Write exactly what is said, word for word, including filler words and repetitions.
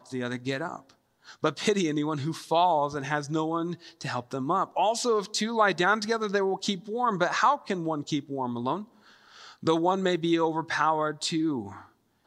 the other, get up. But pity anyone who falls and has no one to help them up. Also, if two lie down together, they will keep warm. But how can one keep warm alone? Though one may be overpowered, two